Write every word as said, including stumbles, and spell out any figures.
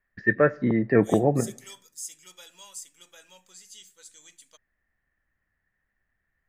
Je sais pas si tu es au Oui, courant, mais c'est glo- c'est globalement, c'est globalement positif parce que oui, tu parles